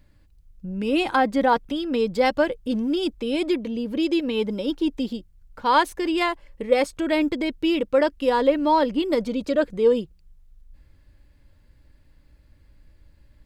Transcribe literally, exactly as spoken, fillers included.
में अज्ज रातीं मेजै पर इन्नी तेज डलीवरी दी मेद नेईं कीती ही, खास करियै रैस्टोरैंट दे भीड़ भड़क्के आह्‌ले म्हौल गी नजरी च रखदे होई।